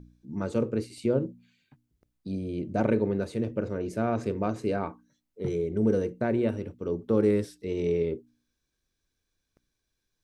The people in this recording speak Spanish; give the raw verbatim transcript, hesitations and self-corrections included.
mayor precisión y dar recomendaciones personalizadas en base a eh, número de hectáreas de los productores, eh,